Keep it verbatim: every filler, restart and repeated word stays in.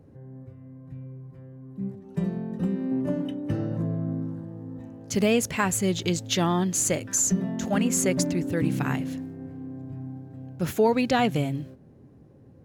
Today's passage is John six, twenty-six through thirty-five. Before we dive in,